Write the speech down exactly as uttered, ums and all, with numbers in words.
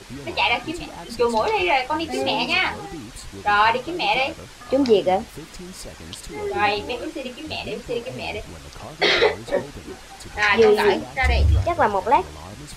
Nó chạy ra kiếm mẹ. Chuột mũi đi rồi, con đi kiếm mẹ nha. Rồi đi kiếm mẹ đi. Trúng việc rồi. Rồi bé Uxi đi kiếm mẹ đi, Uxi đi kiếm mẹ đi. Rồi con gọi ra đi. Chắc là một lát.